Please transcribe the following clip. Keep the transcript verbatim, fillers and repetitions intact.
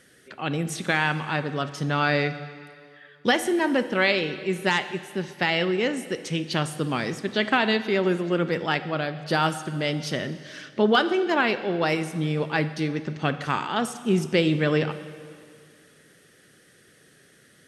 on Instagram, I would love to know. Lesson number three is that it's the failures that teach us the most, which I kind of feel is a little bit like what I've just mentioned. But one thing that I always knew I'd do with the podcast is be really